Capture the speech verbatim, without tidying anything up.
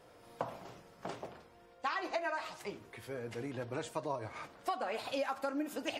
تعالي هنا رايحه فين؟ كفايه دليله، بلاش فضايح. فضايح ايه اكتر من فضيحه